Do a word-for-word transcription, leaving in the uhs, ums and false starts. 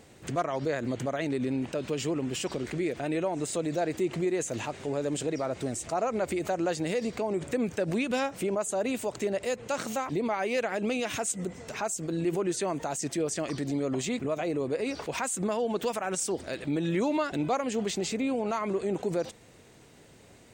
تبرعوا بها المتبرعين اللي توجهوا لهم بالشكر الكبير. يعني لون دو سوليداريتي كبير ياسر الحق، وهذا مش غريب على التوانسه. قررنا في اطار اللجنه هذه كون يتم تبويبها في مصاريف واقتناءات تخضع لمعايير علميه حسب حسب ليفولوسيون تاع السيتواسيون ايبيديميولوجيك الوضعيه الوبائيه، وحسب ما هو متوفر على السوق. من اليوم نبرمجوا باش نشريو ونعملوا اون كوفرت.